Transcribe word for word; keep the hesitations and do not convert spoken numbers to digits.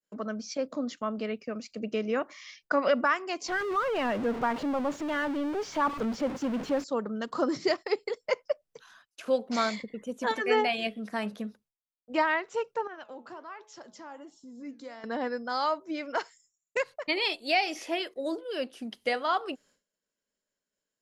bana bir şey konuşmam gerekiyormuş gibi geliyor. Ben geçen var ya Gökberk'in babası geldiğinde şey yaptım. ChatGPT'ye sordum ne konuşabilirim. Çok mantıklı. ChatGPT benim en yakın kankim. Gerçekten hani o kadar ça- çaresizlik yani. Hani ne yapayım? Hani ya şey olmuyor çünkü devamı